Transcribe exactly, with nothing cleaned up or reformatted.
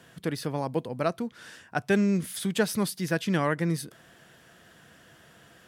ktorý sa volá Bod obratu a ten v súčasnosti začína organizovať